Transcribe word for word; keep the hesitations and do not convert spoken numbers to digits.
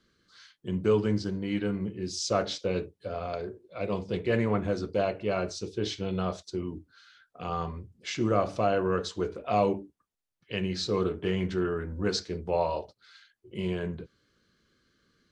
in buildings in Needham is such that uh, I don't think anyone has a backyard sufficient enough to um, shoot off fireworks without any sort of danger and risk involved. And